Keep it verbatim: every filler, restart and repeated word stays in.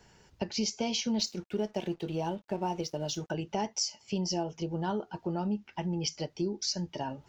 Existeix una estructura territorial que va des de les localitats fins al Tribunal Econòmic Administratiu Central.